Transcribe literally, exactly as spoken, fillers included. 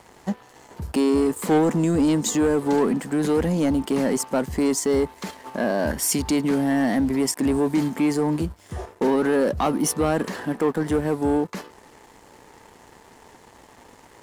है कि four new AIIMS जो है वो इंट्रोड्यूस हो रहे हैं, यानी कि इस बार फिर से सीटें जो हैं एम बी बी एस के लिए वो भी इंक्रीज़ होंगी। और अब इस बार टोटल जो है वो